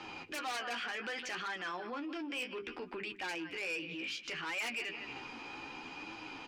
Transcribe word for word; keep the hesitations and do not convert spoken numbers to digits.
ವಾದ ಹರ್ಬಲ್ ಚಹಾನ ಒಂದೊಂದೇ ಗುಟುಕು ಕುಡಿತಾ ಇದ್ರೆ ಎಷ್ಟು ಹಾಯಾಗಿರುತ್ತೆ.